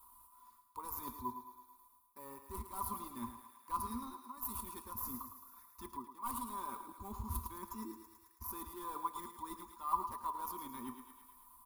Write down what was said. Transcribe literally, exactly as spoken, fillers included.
Por exemplo, é, ter gasolina. Gasolina não existe no G T A cinco. Tipo, imagina o quão frustrante seria uma gameplay de um carro que acaba a gasolina. E